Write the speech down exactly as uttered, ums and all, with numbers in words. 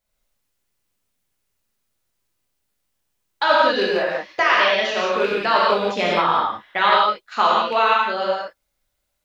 哦，对对对，大连的时候就一到冬天嘛，然后烤地瓜和